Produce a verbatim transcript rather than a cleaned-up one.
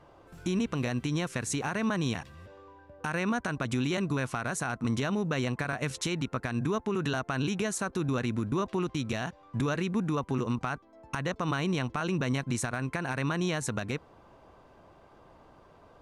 Ini penggantinya versi Aremania. Arema tanpa Julian Guevara saat menjamu Bayangkara F C di pekan dua puluh delapan Liga satu dua ribu dua puluh tiga dua ribu dua puluh empat, ada pemain yang paling banyak disarankan Aremania sebagai